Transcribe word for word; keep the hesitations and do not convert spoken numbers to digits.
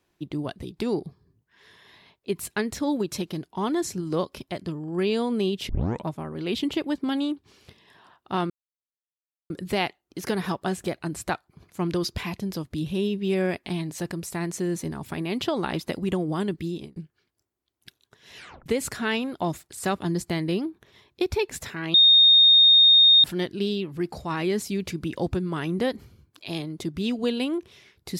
do what they do. It's until we take an honest look at the real nature of our relationship with money um, that is going to help us get unstuck from those patterns of behavior and circumstances in our financial lives that we don't want to be in. This kind of self-understanding, it takes time. It definitely requires you to be open-minded and to be willing to